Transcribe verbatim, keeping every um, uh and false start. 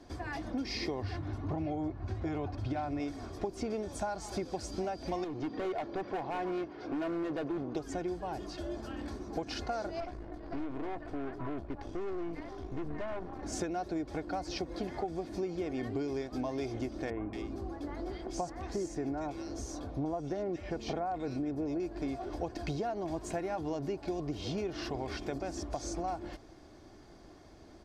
Ну що ж, промовив Ірод п'яний, по цілім царстві постинать малих дітей, а то погані нам не дадуть доцарювати. Почтар півроку був підпилий, віддав сенатові приказ, щоб тільки в Вифлеємі били малих дітей. Спасити нас, младенче праведний великий, от п'яного царя владики, от гіршого ж тебе спасла.